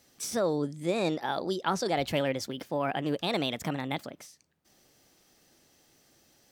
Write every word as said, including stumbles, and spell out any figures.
So then, uh, we also got a trailer this week for a new anime that's coming on Netflix.